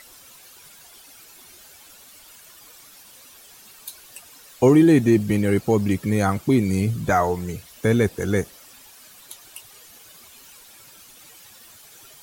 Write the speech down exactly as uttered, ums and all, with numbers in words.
Orílẹ̀-èdè Benin Republic ni à ń pè ní Dahomey tẹ́lẹ̀tẹ́lẹ̀.